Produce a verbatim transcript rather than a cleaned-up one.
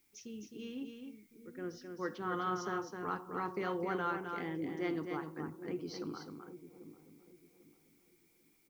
T E. We're going to support John Ossoff, Raphael Warnock, and Daniel Blackman. Thank you so much.